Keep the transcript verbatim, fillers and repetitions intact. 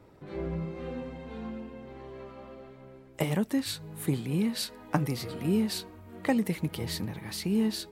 Έρωτες, φιλίες, αντιζηλίες, καλλιτεχνικές συνεργασίες,